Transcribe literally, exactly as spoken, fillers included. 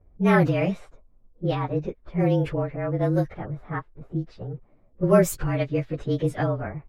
Now, dearest," he added, turning toward her with a look that was half beseeching, "the worst part of your fatigue is over.